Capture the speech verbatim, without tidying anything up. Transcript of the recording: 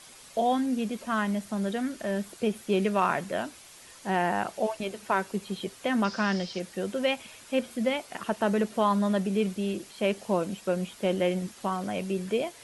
on yedi tane sanırım e, spesiyeli vardı. Ee, on yedi farklı çeşitte makarna şey yapıyordu ve hepsi de hatta böyle puanlanabilir bir şey koymuş, böyle müşterilerin puanlayabildiği.